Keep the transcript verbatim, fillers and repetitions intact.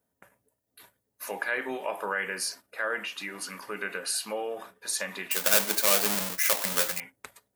For cable operators, carriage deals included a small percentage of advertising or shopping revenue.